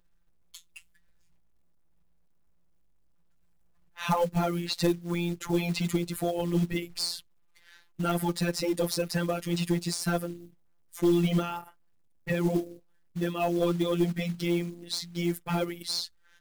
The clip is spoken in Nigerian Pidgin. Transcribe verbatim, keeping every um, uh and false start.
How Paris Tech win twenty twenty-four Olympics. Now for thirteenth of September twenty twenty-seven, for Lima, Peru, them award the Olympic Games give Paris